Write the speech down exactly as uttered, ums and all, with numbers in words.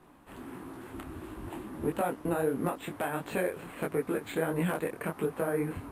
We don't know much about it, so we've literally only had it a couple of days.